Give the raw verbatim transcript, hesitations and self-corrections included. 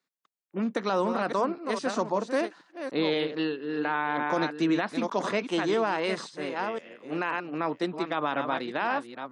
Un teclado, un ratón, ese soporte, eh, la conectividad cinco G que lleva es eh, una, una auténtica barbaridad.